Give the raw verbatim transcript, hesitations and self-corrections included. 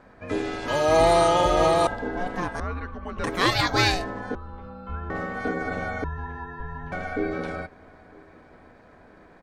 Oh. Madre como el de ¡Calla, güey!